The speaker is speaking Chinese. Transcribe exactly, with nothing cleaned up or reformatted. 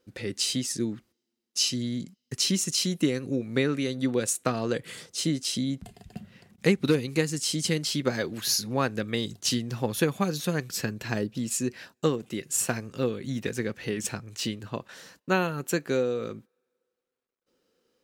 赔七十五七七十七点五 million U S dollar， 七十七。哎，不对，应该是七千七百五十万的美金吼，所以换算成台币是 二点三二亿的这个赔偿金吼。那这个